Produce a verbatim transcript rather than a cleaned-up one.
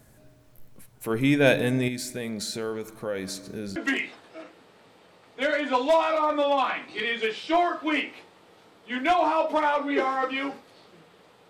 For he that in these things serveth Christ is... There is a lot on the line. It is a short week. You know how proud we are of you.